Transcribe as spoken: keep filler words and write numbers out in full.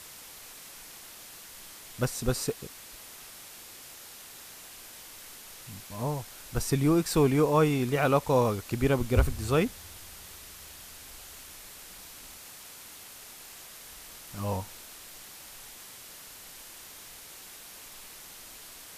بس بس اه بس اليو اكس واليو اي ليه علاقة كبيرة بالجرافيك ديزاين. اه